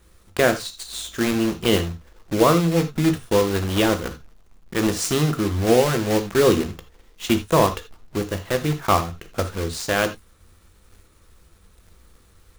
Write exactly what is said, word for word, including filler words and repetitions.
guests streaming in, one more beautiful than the other, and the scene grew more and more brilliant. She thought with a heavy heart of her sad